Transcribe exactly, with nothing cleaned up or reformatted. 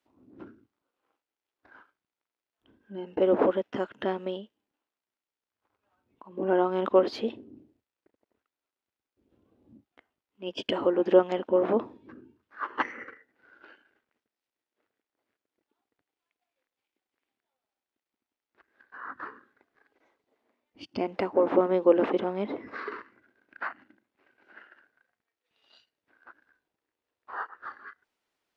ল্যাম্পের উপরের থাকটা আমি কমলা রঙের করছি, নিচটা হলুদ রঙের করব। স্ট্যান্ডটা করব আমি গোলাপি রঙের।